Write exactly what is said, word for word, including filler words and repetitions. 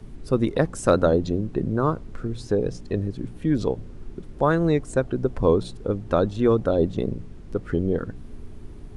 So the ex-Sadaijin did not persist in his refusal, but finally accepted the post of Daijiyo Daijin, the premier.